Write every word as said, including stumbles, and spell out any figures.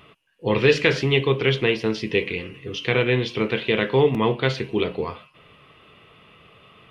Ordezka ezineko tresna izan zitekeen, euskararen estrategiarako mauka sekulakoa.